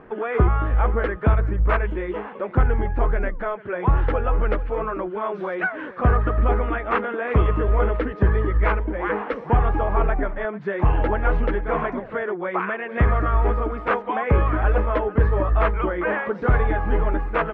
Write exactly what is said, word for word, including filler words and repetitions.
ways. I pray to God to see better days. Don't come to me talking that gunplay. Pull up in the phone on the one way. Call up the plug, I'm like underlay. If you want a preacher, then you gotta pay. Ballin' so hard like I'm M J. When I shoot the gun, make them fade away. Made a name on our own, so we self-made. I left my old bitch for an upgrade. For dirty ass me gonna celebrate.